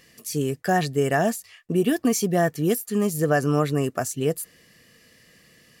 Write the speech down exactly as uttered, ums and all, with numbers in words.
Ти каждый раз берет на себя ответственность за возможные последствия.